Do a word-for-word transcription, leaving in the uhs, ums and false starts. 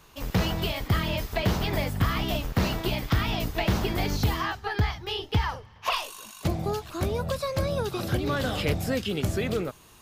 Freaking, I ain't faking this. I ain't freaking, I ain't faking this. Shut up and let me go. Hey! ここは海浴じゃないようですね。当たり前だ。血液に水分が